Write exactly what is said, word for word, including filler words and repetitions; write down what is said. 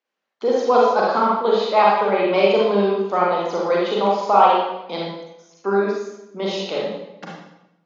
This was accomplished after a mega move from its original site in Spruce, Michigan.